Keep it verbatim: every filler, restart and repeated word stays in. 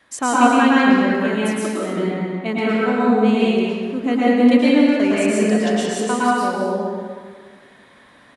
Saw behind her against footmen and her own maid, who had been given a place in the Duchess's household.